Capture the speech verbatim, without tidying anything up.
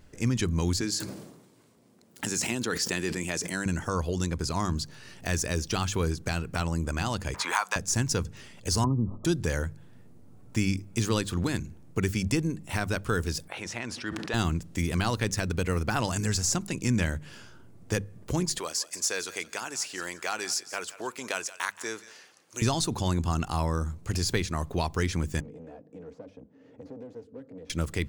image of Moses, as his hands are extended and he has Aaron and Hur holding up his arms as, as Joshua is bat- battling the Amalekites. You have that sense of, as long as he stood there, the Israelites would win. But if he didn't have that prayer, if his, his hands drooped down, the Amalekites had the better of the battle. And there's a, something in there that points to us and says, okay, God is hearing, God is God is working, God is active, but he's also calling upon our participation, our cooperation with him in that intercession. And so there's this recognition of, okay,